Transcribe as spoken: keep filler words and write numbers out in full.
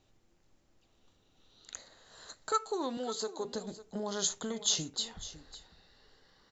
какую музыку ты можешь включить